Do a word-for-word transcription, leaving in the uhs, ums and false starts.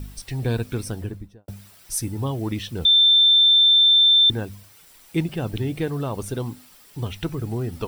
Casting director സംഘടിപ്പിച്ച cinema ഓഡീഷന് അതിനാൽ എനിക്ക് അഭിനയിക്കാനുള്ള അവസരം നഷ്ടപ്പെടുമോ എന്തോ.